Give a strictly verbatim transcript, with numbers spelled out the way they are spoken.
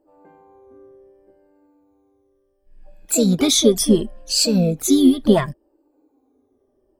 记忆的逝去是基于两